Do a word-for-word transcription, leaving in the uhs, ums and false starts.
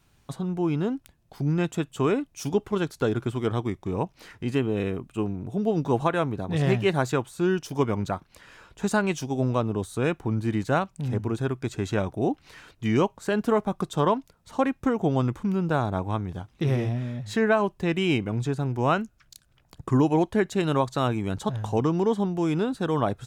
선보이는 국내 최초의 주거 프로젝트다 이렇게 소개를 하고 있고요. 이제 좀 홍보 문구가 화려합니다. 뭐 네. 세계에 다시 없을 주거 명작. 최상의 주거 공간으로서의 본질이자 계보를 음. 새롭게 제시하고 뉴욕 센트럴파크처럼 서리풀 공원을 품는다라고 합니다. 예. 신라 호텔이 명실상부한 글로벌 호텔 체인으로 확장하기 위한 첫 네. 걸음으로 선보이는 새로운 라이프,